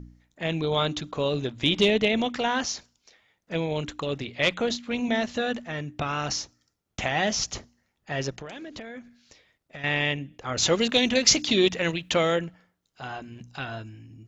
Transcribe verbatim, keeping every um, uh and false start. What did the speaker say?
and we want to call the video demo class, and we want to call the echo string method and pass test as a parameter, and our server is going to execute and return um, um,